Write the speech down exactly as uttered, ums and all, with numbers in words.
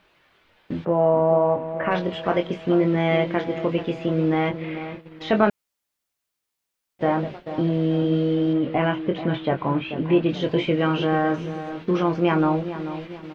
bo każdy przypadek jest inny, każdy człowiek jest inny. Trzeba mieć i elastyczność jakąś i wiedzieć, że to się wiąże z dużą zmianą.